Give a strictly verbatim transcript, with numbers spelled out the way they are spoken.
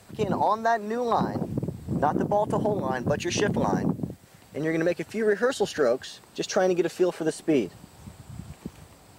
in on that new line, not the ball to hole line, but your shift line, and you're going to make a few rehearsal strokes, just trying to get a feel for the speed.